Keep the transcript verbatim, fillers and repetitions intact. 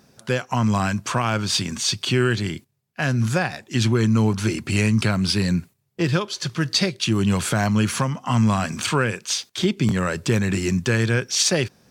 their online privacy and security. And that is where NordVPN comes in. It helps to protect you and your family from online threats, keeping your identity and data safe